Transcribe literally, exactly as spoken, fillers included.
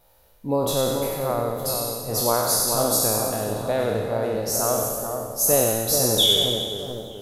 Motor Court, his wife's toaster, and Beverly Hills South Salem Cemetery.